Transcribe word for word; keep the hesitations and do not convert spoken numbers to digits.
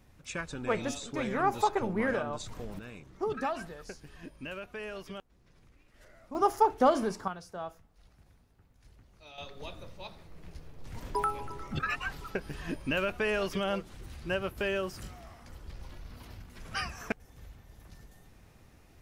Wait, this dude, you're a fucking weirdo. Who does this? Never fails, man. Who the fuck does this kind of stuff? Uh, what the fuck? Never fails, man. Never fails.